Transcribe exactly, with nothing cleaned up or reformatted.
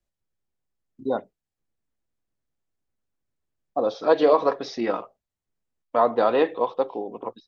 يلا. خلاص اجي اخذك بالسياره، بعدي عليك اخذك وبتروح.